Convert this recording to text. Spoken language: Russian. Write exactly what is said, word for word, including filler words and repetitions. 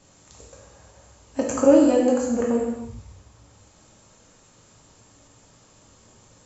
открой яндекс бронь